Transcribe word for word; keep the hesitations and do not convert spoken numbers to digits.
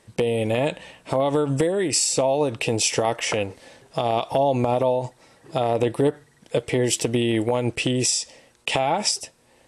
bayonet. However, very solid construction, uh, all metal. Uh, the grip appears to be one piece cast,